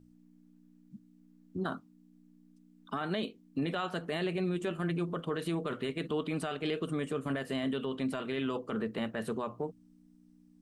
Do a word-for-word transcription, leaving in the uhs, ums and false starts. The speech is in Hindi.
ना। हाँ नहीं, निकाल सकते हैं, लेकिन म्यूचुअल फंड के ऊपर थोड़ी सी वो करती है कि दो तीन साल के लिए कुछ म्यूचुअल फंड ऐसे हैं जो दो तीन साल के लिए लॉक कर देते हैं पैसे को आपको।